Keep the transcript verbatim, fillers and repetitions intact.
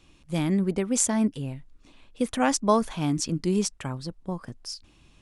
Then, with a resigned air, he thrust both hands into his trouser pockets.